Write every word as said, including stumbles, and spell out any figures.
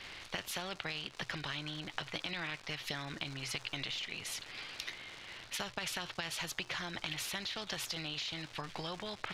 that celebrate the combining of the interactive film and music industries. South by Southwest has become an essential destination for global